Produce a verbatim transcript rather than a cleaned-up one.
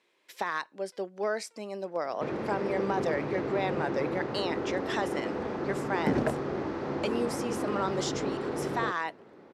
Fat was the worst thing in the world, from your mother, your grandmother, your aunt, your cousin, your friends. And you see someone on the street who's fat,